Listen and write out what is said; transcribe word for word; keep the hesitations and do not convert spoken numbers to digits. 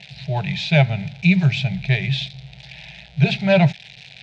forty-seven Everson case. This metaphor